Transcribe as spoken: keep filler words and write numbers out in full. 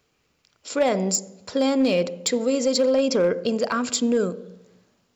Friends planned to visit later in the afternoon.